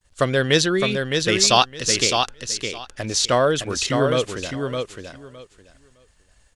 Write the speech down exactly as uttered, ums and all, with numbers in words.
From their misery, From their misery they sought escape, they sought escape, and the stars and were, the stars too, remote were too remote for them.